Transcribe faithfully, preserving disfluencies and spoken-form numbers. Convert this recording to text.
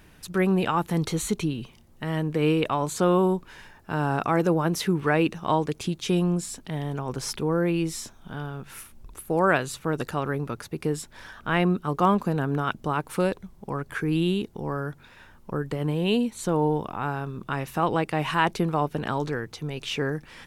bring the authenticity, and they also uh, are the ones who write all the teachings and all the stories uh, f- for us for the coloring books, because I'm Algonquin, I'm not Blackfoot or Cree or or Dene, so um, I felt like I had to involve an elder to make sure